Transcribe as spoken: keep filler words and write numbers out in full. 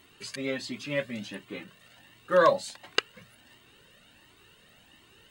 It's the A F C Championship game. Girls,